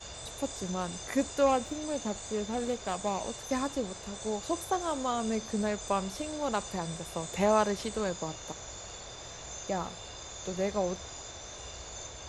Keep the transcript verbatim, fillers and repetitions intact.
싶었지만 그 또한 식물 잡지에 살릴까봐 어떻게 하지 못하고 속상한 마음에 그날 밤 식물 앞에 앉아서 대화를 시도해보았다. 야, 너 내가 어,